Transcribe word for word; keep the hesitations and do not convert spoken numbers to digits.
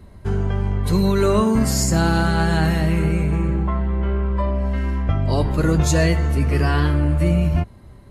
Tu lo sai, ho progetti grandi.